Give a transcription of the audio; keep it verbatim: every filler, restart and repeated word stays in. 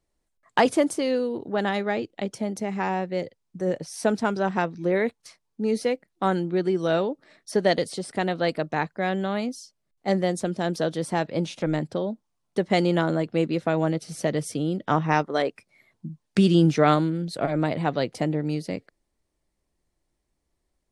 I tend to, when I write, I tend to have it, the sometimes I'll have lyric music on really low so that it's just kind of like a background noise. And then sometimes I'll just have instrumental, depending on like maybe if I wanted to set a scene, I'll have like beating drums or I might have like tender music.